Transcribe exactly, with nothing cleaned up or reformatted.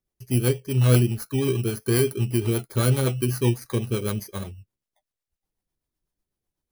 direkt dem Heiligen Stuhl unterstellt und gehört keiner Bischofskonferenz an.